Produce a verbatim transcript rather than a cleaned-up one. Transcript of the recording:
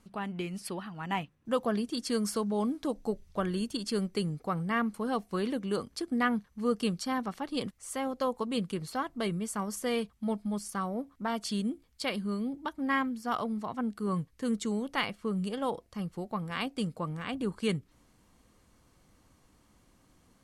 liên quan đến số hàng hóa này. Đội quản lý thị trường số bốn thuộc Cục Quản lý Thị trường tỉnh Quảng Nam phối hợp với lực lượng chức năng vừa kiểm tra và phát hiện xe ô tô có biển kiểm soát bảy mươi sáu C một một sáu ba chín chạy hướng Bắc Nam do ông Võ Văn Cường, thường trú tại phường Nghĩa Lộ, thành phố Quảng Ngãi, tỉnh Quảng Ngãi điều khiển.